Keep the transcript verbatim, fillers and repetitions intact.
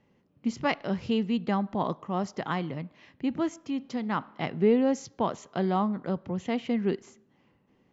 Despite a heavy downpour across the island, people still turned up at various spots along a procession routes